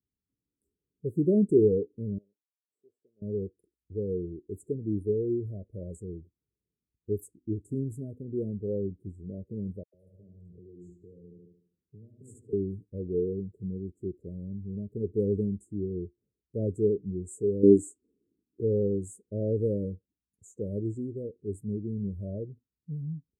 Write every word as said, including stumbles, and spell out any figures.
If you don't do it in a systematic way, it's going to be very haphazard. It's, your team's not going to be on board because you're not going to involve them in the way you build. You're not going to stay aware and committed to your plan. You're not going to build into your budget and your sales goals all the strategy that is maybe in your head. Mm-hmm.